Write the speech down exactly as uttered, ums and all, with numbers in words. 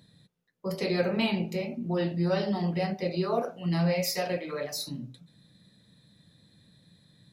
Posteriormente, volvió al nombre anterior una vez se arregló el asunto.